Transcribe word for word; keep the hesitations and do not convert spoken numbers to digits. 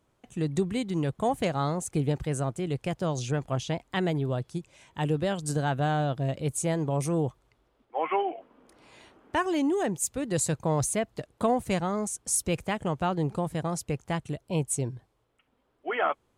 Le doublé d'une conférence qu'il vient présenter le quatorze juin prochain à Maniwaki, à l'Auberge du Draveur. Euh, Étienne, bonjour. Bonjour. Parlez-nous un petit peu de ce concept conférence-spectacle. On parle d'une conférence-spectacle intime. Oui, en